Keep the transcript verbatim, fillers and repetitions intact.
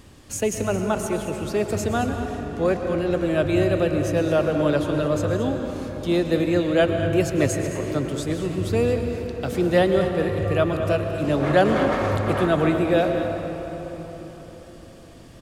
Seis semanas más, si eso sucede esta semana, poder poner la primera piedra para iniciar la remodelación del Basa Perú, que debería durar diez meses. Por tanto, si eso sucede, a fin de año esper esperamos estar inaugurando. Esta es una política